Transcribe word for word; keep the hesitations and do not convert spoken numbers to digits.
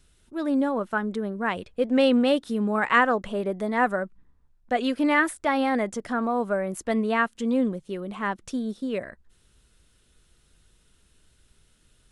really know if I'm doing right. It may make you more addlepated than ever, but you can ask Diana to come over and spend the afternoon with you and have tea here.